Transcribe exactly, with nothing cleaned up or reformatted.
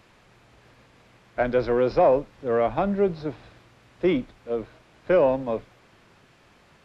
And as a result, there are hundreds of feet of film of